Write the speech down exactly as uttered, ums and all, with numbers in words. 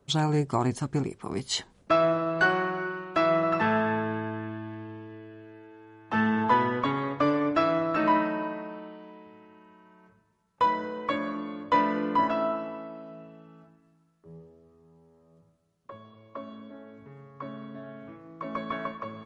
želi Gorica Pilipović.